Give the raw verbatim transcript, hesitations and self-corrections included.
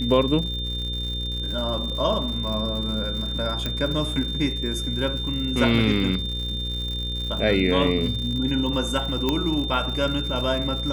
برضو. اه آه، ما ما احنا عشان كده بنقعد في البيت، اسكندريه بتكون زحمه جدا، امم فاحنا ايوه بنقعد ايوه اليومين اللي هم الزحمه دول، وبعد كده بنطلع بقى اما نطلع